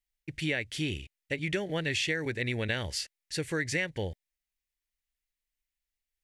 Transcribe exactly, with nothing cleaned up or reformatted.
A P I key that you don't want to share with anyone else. So for example,